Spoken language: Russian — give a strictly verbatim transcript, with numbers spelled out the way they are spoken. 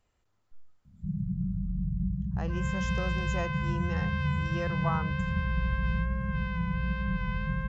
алиса что означает имя ерванд